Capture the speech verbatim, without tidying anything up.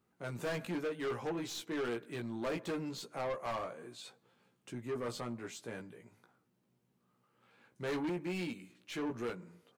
And thank you that your Holy Spirit enlightens our eyes to give us understanding. May we be children